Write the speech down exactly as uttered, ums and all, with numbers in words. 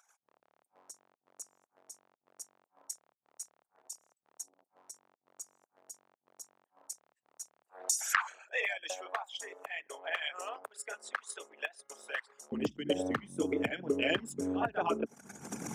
Ehrlich, für was steht N O M? Du bist ganz süß, so wie Lesbos Sex. Und ich bin nicht süß, so wie M und M's. Alter, hatte